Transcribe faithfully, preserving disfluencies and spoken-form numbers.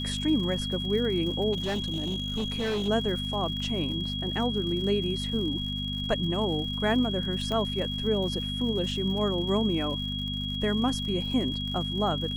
extreme risk of wearying old gentlemen who carry leather fob chains, and elderly ladies who, but no, grandmother herself yet thrills at foolish immortal Romeo. There must be a hint of love at